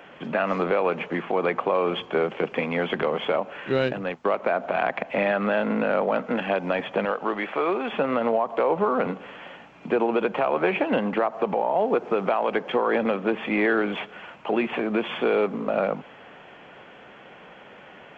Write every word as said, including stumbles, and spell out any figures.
down in the village before they closed uh, fifteen years ago or so. Right. And they brought that back, and then uh, went and had a nice dinner at Ruby Foo's, and then walked over and did a little bit of television and dropped the ball with the valedictorian of this year's police, this uh, uh,